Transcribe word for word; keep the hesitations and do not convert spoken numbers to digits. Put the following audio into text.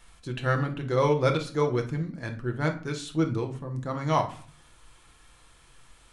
Determined to go, let us go with him and prevent this swindle from coming off.